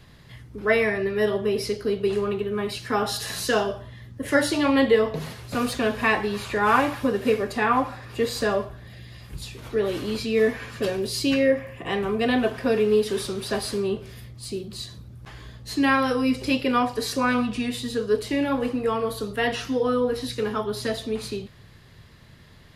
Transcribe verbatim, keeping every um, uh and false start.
rare in the middle basically, but you want to get a nice crust. So the first thing I'm going to do is I'm just going to pat these dry with a paper towel, just so it's really easier for them to sear. And I'm going to end up coating these with some sesame seeds. So now that we've taken off the slimy juices of the tuna, we can go on with some vegetable oil. This is going to help the sesame seed.